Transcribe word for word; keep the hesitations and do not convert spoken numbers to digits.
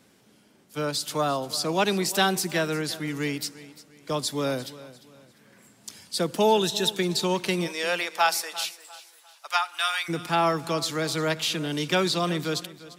verse twelve. So why don't we stand together as we read God's word? So Paul has just been talking in the earlier passage about knowing the power of God's resurrection, and he goes on in verse